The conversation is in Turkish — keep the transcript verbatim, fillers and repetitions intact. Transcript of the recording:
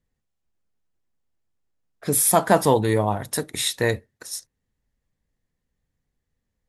Kız sakat oluyor artık işte.